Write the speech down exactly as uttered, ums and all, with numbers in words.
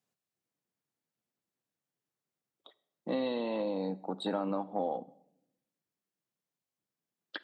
えー、こちらの方、